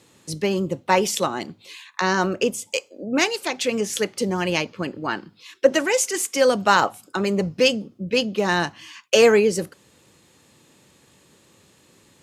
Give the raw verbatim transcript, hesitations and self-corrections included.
as being the baseline. Um, it's it, manufacturing has slipped to ninety-eight point one, but the rest is still above. I mean, the big, big uh, areas of